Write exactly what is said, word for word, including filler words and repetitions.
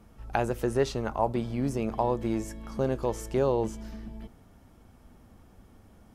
As a physician, I'll be using all of these clinical skills